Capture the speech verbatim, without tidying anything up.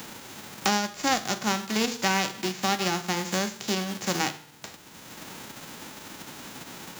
A third accomplice died before the offences came to light.